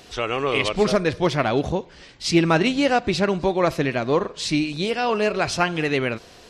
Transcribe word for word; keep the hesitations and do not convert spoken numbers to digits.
O sea, no, no, expulsan Barça. Después a Araujo. Si el Madrid llega a pisar un poco el acelerador, si llega a oler la sangre de verdad,